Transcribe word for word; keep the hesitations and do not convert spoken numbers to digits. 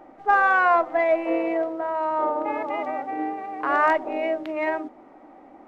for thee, Lord. I give him